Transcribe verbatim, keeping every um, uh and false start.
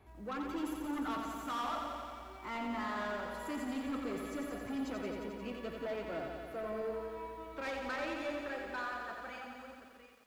One teaspoon of salt and uh, seasoning cubes, just a pinch of it to give the flavor. So try my